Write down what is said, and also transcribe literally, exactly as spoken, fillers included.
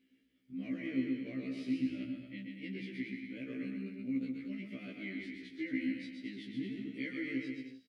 Mario Barlasina, an industry veteran with more than twenty-five years experience, is new areas